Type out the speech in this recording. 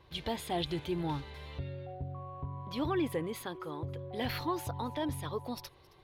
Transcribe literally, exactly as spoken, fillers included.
du passage de témoins. Durant les années cinquante, la France entame sa reconstruction.